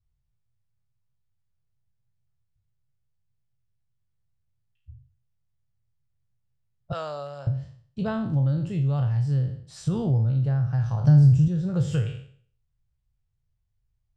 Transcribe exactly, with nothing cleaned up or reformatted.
呃，一般我们最主要的还是食物，我们应该还好，但是就是那个水，